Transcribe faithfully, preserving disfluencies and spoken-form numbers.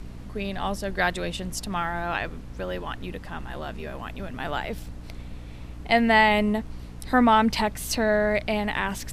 Queen, also graduation's tomorrow. I really want you to come. I love you. I want you in my life. And then her mom texts her and asks